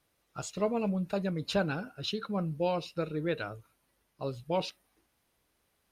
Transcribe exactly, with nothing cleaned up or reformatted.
Es troba a la muntanya mitjana, així com en boscs de ribera, als boscs